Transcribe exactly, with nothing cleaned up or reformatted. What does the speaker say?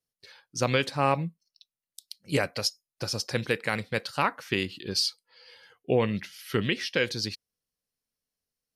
gesammelt haben, ja, dass, dass das Template gar nicht mehr tragfähig ist. Und für mich stellte sich